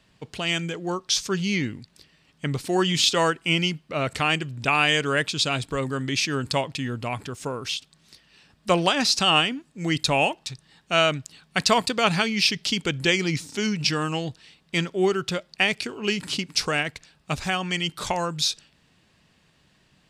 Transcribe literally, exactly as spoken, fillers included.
a plan that works for you. And before you start any uh, kind of diet or exercise program, be sure and talk to your doctor first. The last time we talked, um, I talked about how you should keep a daily food journal in order to accurately keep track of how many carbs